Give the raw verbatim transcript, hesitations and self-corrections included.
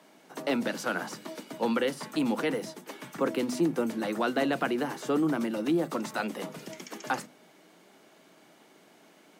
en personas, hombres y mujeres, porque en Sinton la igualdad y la paridad son una melodía constante. Hasta